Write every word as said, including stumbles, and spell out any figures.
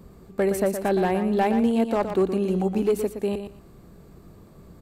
बड़े साइज का lime lime नहीं है तो आप दो तीन नींबू भी ले सकते हैं।